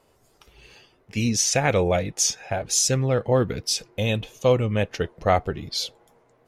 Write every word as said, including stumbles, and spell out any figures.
These satellites have similar orbits and photometric properties.